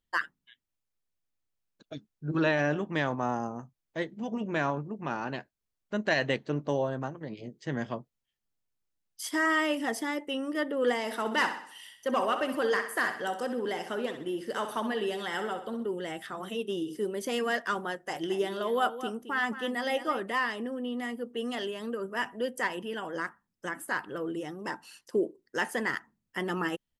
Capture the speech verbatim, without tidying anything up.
จ้ะดูแลลูกแมวมาไอ้ยพวกลูกแมวลูกหมาเนี่ยตั้งแต่เด็กจนโตเลยมั้งอย่างนี้ใช่ไหมครับใช่ค่ะใช่ปิ๊งก็ดูแลเขาแบบจะบอกว่าเป็นคนรักสัตว์เราก็ดูแลเขาอย่างดีคือเอาเขามาเลี้ยงแล้วเราต้องดูแลเขาให้ดีคือไม่ใช่ว่าเอามาแต่เลี้ยงแล้วว่าทิ้งขว้างกินอะไรก็ได้นู่นนี่นั่นคือปิ๊งอ่ะเลี้ยงโดยว่าด้วยใจที่เรารักรักสัตว์เราเลี้ยงแบบถูกลักษณะ